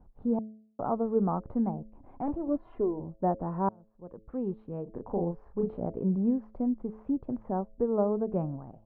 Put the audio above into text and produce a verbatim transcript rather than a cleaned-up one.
He had no other remark to make, and he was sure that the house would appreciate the cause which had induced him to seat himself below the gangway.